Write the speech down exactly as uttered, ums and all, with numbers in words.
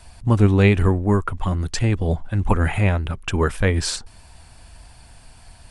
Mother laid her work upon the table and put her hand up to her face.